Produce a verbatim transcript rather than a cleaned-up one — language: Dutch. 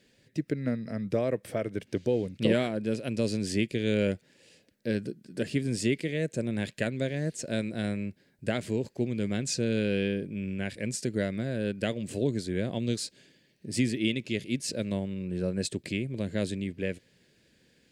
typen en, en daarop verder te bouwen, toch? Ja, dat is, en dat is een zekere... Uh, d- dat geeft een zekerheid en een herkenbaarheid. En, en daarvoor komen de mensen naar Instagram. Hè. Daarom volgen ze. Hè. Anders zien ze ene keer iets en dan, dan is het oké, okay, maar dan gaan ze niet blijven.